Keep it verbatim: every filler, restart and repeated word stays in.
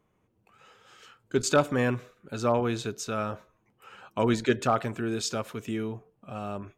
Good stuff, man. As always, it's uh, always good talking through this stuff with you. Um,